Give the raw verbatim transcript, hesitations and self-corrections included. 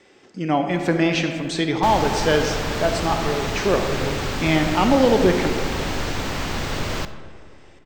you know, information from City Hall that says that's not really true. And I'm a little bit confused.